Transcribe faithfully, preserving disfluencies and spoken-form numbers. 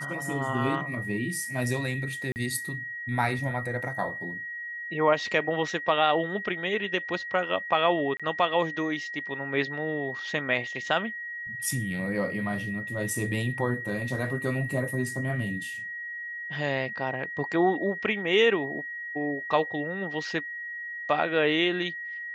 para ser os dois de Ah, uma vez, mas eu lembro de ter visto mais de uma matéria para cálculo. eu acho que é bom você pagar um primeiro e depois pagar, pagar o outro. Não pagar os dois, tipo, no mesmo semestre, sabe? Sim, eu, eu imagino que vai ser bem importante, até porque eu não quero fazer isso com a minha mente. É, cara, porque o, o primeiro, o, o cálculo um você paga ele.